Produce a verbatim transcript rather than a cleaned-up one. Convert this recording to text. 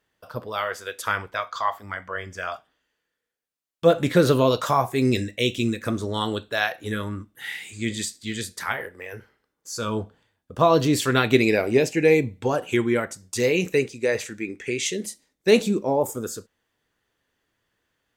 a couple hours at a time without coughing my brains out. But because of all the coughing and aching that comes along with that, you know, you're just you're just tired, man. So apologies for not getting it out yesterday, but here we are today. Thank you guys for being patient. Thank you all for the support.